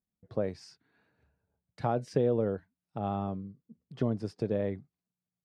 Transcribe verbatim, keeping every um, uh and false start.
place. Todd Saylor um, joins us today.